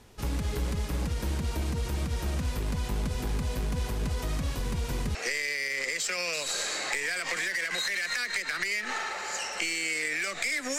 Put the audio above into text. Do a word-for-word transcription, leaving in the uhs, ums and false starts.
Eh, eso eh, da la posibilidad que la mujer ataque también. Y lo que es bueno